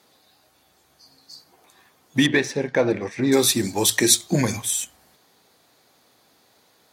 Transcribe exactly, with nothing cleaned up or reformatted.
Vive cerca de los ríos y en bosques húmedos.